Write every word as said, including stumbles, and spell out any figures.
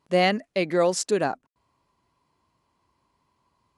Then a girl stood up.